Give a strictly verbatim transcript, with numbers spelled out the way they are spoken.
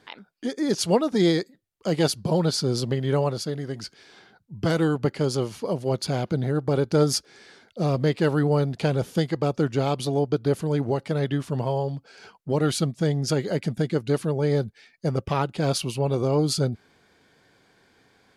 It's one of the, I guess, bonuses. I mean, you don't want to say anything's better because of, of what's happened here, but it does uh, make everyone kind of think about their jobs a little bit differently. What can I do from home? What are some things I, I can think of differently? And, and the podcast was one of those. And